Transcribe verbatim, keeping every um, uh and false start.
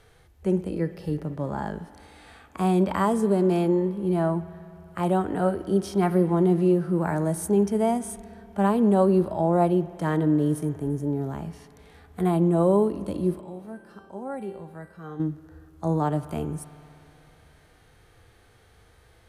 think that you're capable of. And as women, you know, I don't know each and every one of you who are listening to this, but I know you've already done amazing things in your life. And I know that you've overcome, already overcome a lot of things.